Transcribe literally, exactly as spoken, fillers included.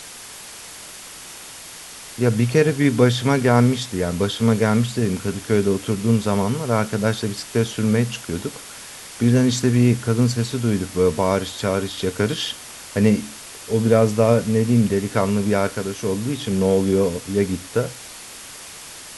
Ya bir kere bir başıma gelmişti, yani başıma gelmiş dedim, Kadıköy'de oturduğum zamanlar arkadaşla bisiklet sürmeye çıkıyorduk. Birden işte bir kadın sesi duyduk, böyle bağırış çağırış yakarış. Hani o biraz daha ne diyeyim, delikanlı bir arkadaş olduğu için ne oluyor ya gitti.